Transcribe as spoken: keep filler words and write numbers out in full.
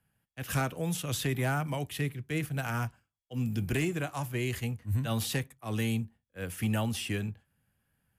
Het gaat ons als C D A, maar ook zeker de PvdA... om de bredere afweging mm-hmm. dan sec alleen uh, financiën...